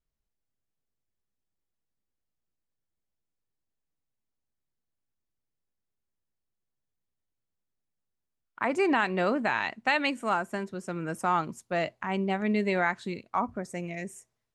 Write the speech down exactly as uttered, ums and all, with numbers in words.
I did not know that. That makes a lot of sense with some of the songs, but I never knew they were actually opera singers.